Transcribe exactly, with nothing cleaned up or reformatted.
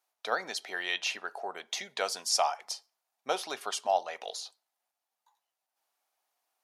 During this period, she recorded two dozen sides, mostly for small labels.